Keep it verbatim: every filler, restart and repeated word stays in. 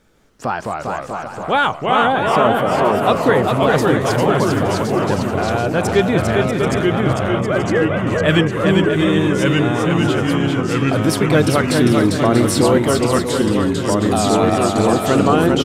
Five. Five. Five. Five. Five. Wow. Wow. All right. So, so upgrade from last week. Uh, that's good news. That's good news. That's good news. That's good news. Evan, Evan is Evan. Evan. Uh, this week I talked to Bonnie Soy, a friend of mine.